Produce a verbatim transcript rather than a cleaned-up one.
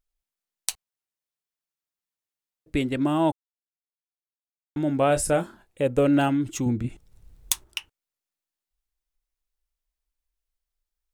Pinje maoko Mombasa e dho nam chumbi